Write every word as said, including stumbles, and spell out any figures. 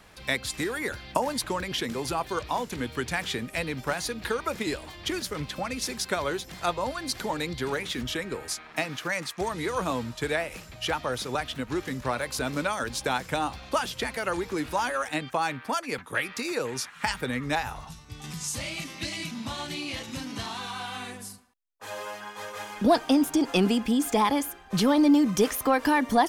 Exterior. Owens Corning shingles offer ultimate protection and impressive curb appeal. Choose from twenty-six colors of Owens Corning Duration shingles and transform your home today. Shop our selection of roofing products on Menards dot com. Plus, check out our weekly flyer and find plenty of great deals happening now. Save big money at Menards. Want instant M V P status? Join the new Dick's Scorecard Plus